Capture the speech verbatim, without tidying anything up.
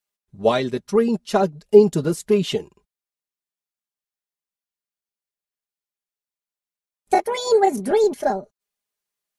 while the train chugged into the station. The train was dreadful.